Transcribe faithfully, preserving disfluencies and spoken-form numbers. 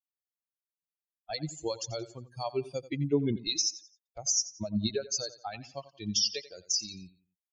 Ein Vorteil von Kabelverbindungen ist, dass man jederzeit einfach den Stecker ziehen